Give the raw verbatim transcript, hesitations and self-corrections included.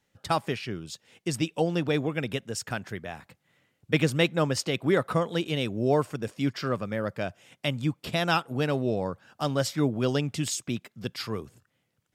tough issues is the only way we're going to get this country back. Because make no mistake, we are currently in a war for the future of America, and you cannot win a war unless you're willing to speak the truth.